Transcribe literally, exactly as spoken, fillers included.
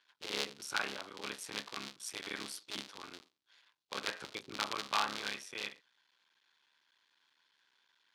E sai, avevo lezione con Severus Piton. Ho detto che andavo al bagno e se